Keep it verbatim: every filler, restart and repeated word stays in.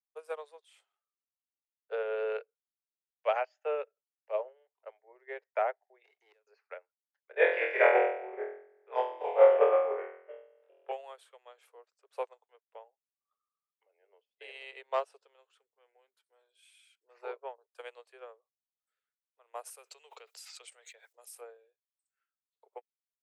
Quais eram os outros? Ah, pasta, pão, hambúrguer, taco e e asas de frango. O pão acho que é o mais forte, apesar de não comer pão. Mano, eu não sei. E massa também não costumo comer muito, mas, mas é bom, também não tirava. Mano, massa, tu nunca, sabes como é que é? Massa é.